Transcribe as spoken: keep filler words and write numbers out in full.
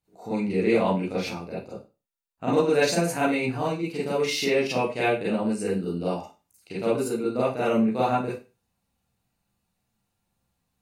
کنگره آمریکا شهادت داد. اما گذشته از همه اینها یک کتاب شعر چاپ کرد به نام ظل الله. کتاب ظل الله در آمریکا هم به